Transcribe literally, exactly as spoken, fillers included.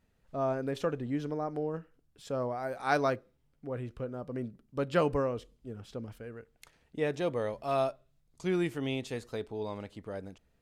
uh, and they started to use him a lot more. So I, I like what he's putting up. I mean, but Joe Burrow's, you know, still my favorite. Yeah, Joe Burrow. Uh, clearly for me, Chase Claypool, I'm going to keep riding that.